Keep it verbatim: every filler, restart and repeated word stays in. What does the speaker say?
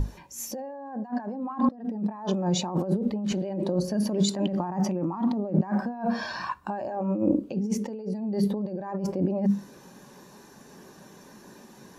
Să, dacă avem martori prin preajmă și au văzut incidentul, să solicităm declarațiile martorului. Dacă um, există leziuni destul de grave, este bine